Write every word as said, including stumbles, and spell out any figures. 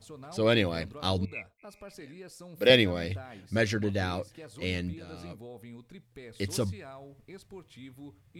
So anyway, I'll, but anyway, measured it out, and uh, it's a,